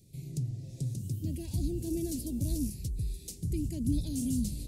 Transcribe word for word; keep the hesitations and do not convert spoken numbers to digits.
Nag-aahon kami ng sobrang tingkad ng araw.